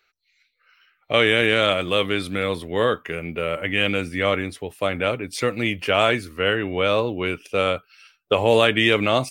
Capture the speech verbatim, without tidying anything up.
Oh yeah, yeah. I love Ismail's work, and uh, again, as the audience will find out, it certainly jives very well with uh, the whole idea of Gnosticism.